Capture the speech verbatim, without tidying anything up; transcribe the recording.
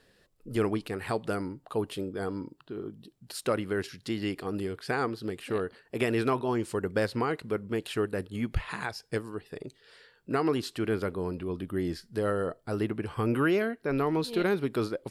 you know, we can help them, coaching them to study very strategic on the exams, make sure, again, it's not going for the best mark, but make sure that you pass everything. Normally, students that go on dual degrees, they're a little bit hungrier than normal students yeah. because